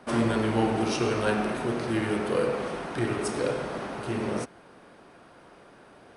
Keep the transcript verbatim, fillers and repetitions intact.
I na nivou države najprihvatljivije, to je Pirotska gimnazija.